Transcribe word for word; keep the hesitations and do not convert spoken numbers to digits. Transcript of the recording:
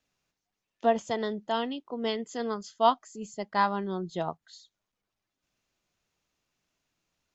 Per Sant Antoni comencen els focs i s'acaben els jocs.